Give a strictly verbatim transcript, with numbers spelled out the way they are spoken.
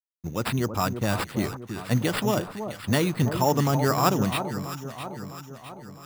what's in your podcast queue. And guess what? Now you can call them on your auto insurance.